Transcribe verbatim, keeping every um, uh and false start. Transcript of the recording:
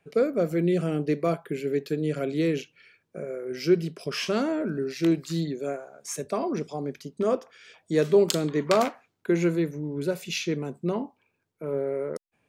va venir un débat que je vais tenir à Liège euh, jeudi prochain, le jeudi vingt septembre, je prends mes petites notes. Il y a donc un débat que je vais vous afficher maintenant. Euh,